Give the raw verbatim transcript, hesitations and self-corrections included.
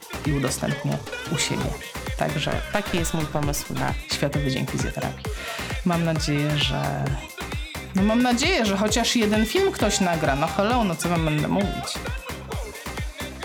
i udostępnię u siebie. Także taki jest mój pomysł na Światowy Dzień Fizjoterapii. Mam nadzieję, że... No mam nadzieję, że chociaż jeden film ktoś nagra. No hello, no co wam będę mówić?